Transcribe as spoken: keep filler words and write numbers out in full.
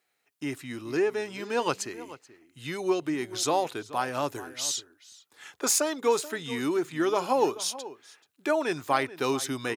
If you live in humility, you will be exalted by others. The same goes for you if you're the host. Don't invite those who make